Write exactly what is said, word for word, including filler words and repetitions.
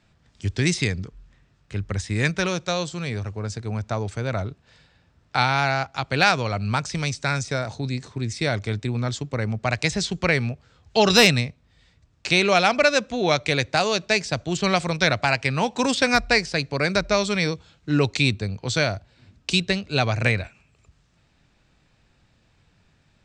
Yo estoy diciendo que el presidente de los Estados Unidos, recuérdense que es un estado federal, ha apelado a la máxima instancia judicial, que es el Tribunal Supremo, para que ese Supremo ordene que los alambres de púa que el estado de Texas puso en la frontera para que no crucen a Texas y por ende a Estados Unidos, lo quiten. O sea, quiten la barrera.